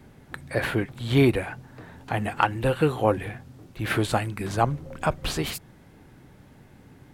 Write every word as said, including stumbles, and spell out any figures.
erfüllt jeder eine andere Rolle, die für sein Gesamtabsicht